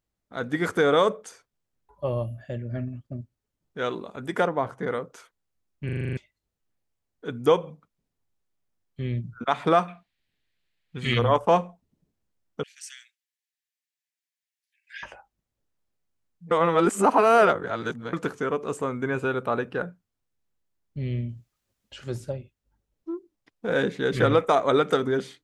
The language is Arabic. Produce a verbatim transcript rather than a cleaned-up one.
اديك اختيارات. اه حلو حلو. يلا اديك اربع اختيارات. مم. الدب، مم. النحلة، مم. الزرافة، الحصان. لو انا ما لسه هلعب يعني، قلت اختيارات اصلا الدنيا سهلت عليك يعني. مم. شوف ازاي. ماشي ماشي، ولا مم. انت ولا انت بتغش؟